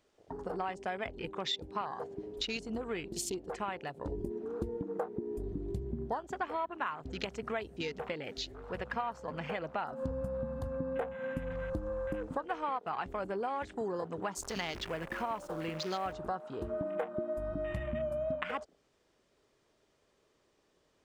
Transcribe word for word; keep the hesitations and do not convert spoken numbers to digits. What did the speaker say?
that lies directly across your path, choosing the route to suit the tide level. Once at the harbour mouth, you get a great view of the village, with a castle on the hill above. From the harbour, I follow the large wall along the western edge where the castle looms large above you. I had